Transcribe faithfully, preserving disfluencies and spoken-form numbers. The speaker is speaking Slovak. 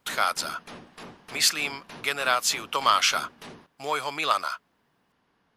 odchádza. Myslím generáciu Tomáša, môjho Milana.